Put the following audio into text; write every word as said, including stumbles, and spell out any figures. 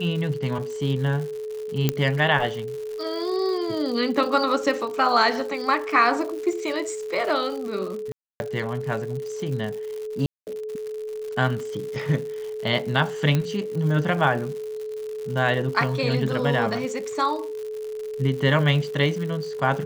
que tem uma piscina e tem a garagem. Hum, então quando você for pra lá, já tem uma casa com piscina te esperando. Já tem uma casa com piscina. E antes, é na frente do meu trabalho, na área do campo onde eu trabalhava. Da recepção? Literalmente, três minutos, quatro